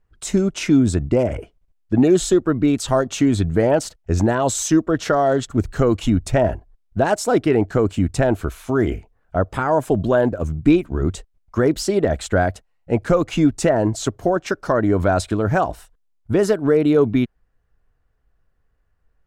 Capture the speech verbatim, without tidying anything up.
two chews a day. The new SuperBeets Heart Chews Advanced is now supercharged with Co Q ten. That's like getting Co Q ten for free. Our powerful blend of beetroot, grapeseed extract, and Co Q ten supports your cardiovascular health. Visit Radio Beat.